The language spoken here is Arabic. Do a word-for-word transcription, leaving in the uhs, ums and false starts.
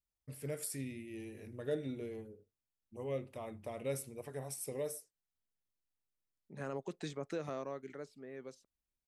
في نفسي المجال اللي هو بتاع بتاع الرسم ده، فاكر حصة الرسم؟ انا ما كنتش بطيقها يا راجل، رسم ايه بس؟